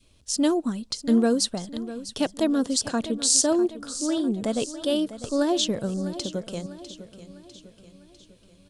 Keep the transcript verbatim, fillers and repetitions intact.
Snow White and Rose Red kept their mother's cottage so clean that it gave pleasure only to look in.